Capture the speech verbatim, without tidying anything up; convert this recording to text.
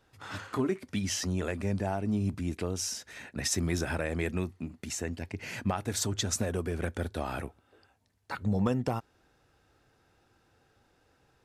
Kolik písní legendárních Beatles, než si my zahrajeme jednu píseň taky, máte v současné době v repertoáru? Tak momentálně